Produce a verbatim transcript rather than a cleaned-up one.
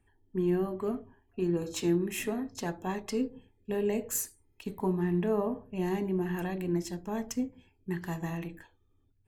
mihogo iliyochemshwa, chapati, Rolex, kikomando yaani maharage na chapati na kadhalika.